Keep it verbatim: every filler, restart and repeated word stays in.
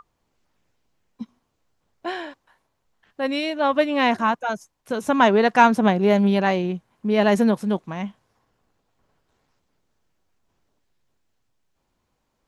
แล้วนี้เราเป็นยังไงคะตอนสสมัยวีรกรรมสมัยเรียนมีอะไรมีอะไรสนุกสนุกไหม